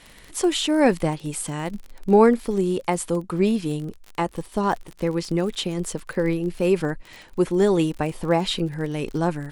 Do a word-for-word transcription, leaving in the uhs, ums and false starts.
"Not so sure of that," he said, mournfully, as though grieving at the thought that there was no chance of currying favor with Lily by thrashing her late lover.